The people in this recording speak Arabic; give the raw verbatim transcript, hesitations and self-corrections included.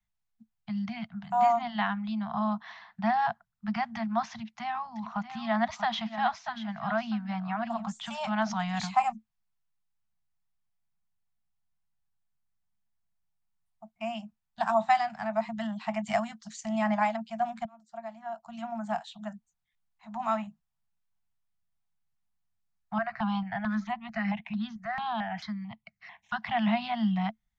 الد ديزني اه. اللي عاملينه آه، ده بجد المصري بتاعه خطير، أنا لسه شايفاه أصلًا من قريب يعني عمري ما كنت بصي شُفته وأنا مفيش صغيرة. حاجة. اوكي، لا هو فعلا انا بحب الحاجات دي قوي وبتفصلني عن العالم كده، ممكن اقعد اتفرج عليها كل يوم وما ازهقش بجد. بحبهم قوي. وأنا كمان، أنا بالذات بتاع هيركوليس ده عشان فاكرة اللي هي ال